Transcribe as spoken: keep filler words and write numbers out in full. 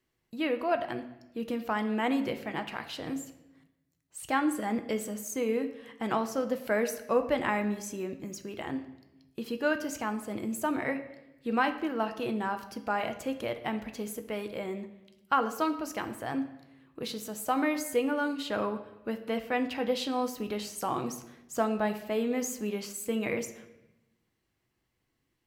Djurgården, you can find many different attractions. Skansen is a zoo and also the first open-air museum in Sweden. If you go to Skansen in summer, you might be lucky enough to buy a ticket and participate in Allsång på Skansen, which is a summer sing-along show with different traditional Swedish songs sung by famous Swedish singers.